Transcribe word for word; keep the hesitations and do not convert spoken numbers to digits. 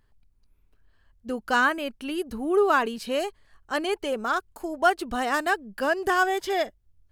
દુકાન એટલી ધૂળવાળી છે અને તેમાં ખૂબ જ ભયાનક ગંધ આવે છે.